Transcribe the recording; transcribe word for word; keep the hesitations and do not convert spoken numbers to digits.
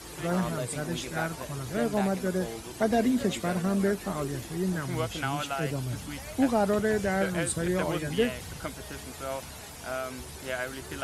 راه همسرش در کانادا اقامت داره و در این کشور هم به فعالیت‌های نمایشیش ادامه میده. او قراره در روزهای آینده